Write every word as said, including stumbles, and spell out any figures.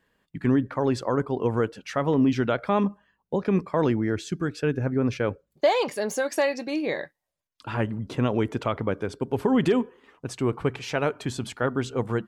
You can read Carly's article over at travel and leisure dot com. Welcome, Carly. We are super excited to have you on the show. Thanks. I'm so excited to be here. I we cannot wait to talk about this. But before we do, let's do a quick shout out to subscribers over at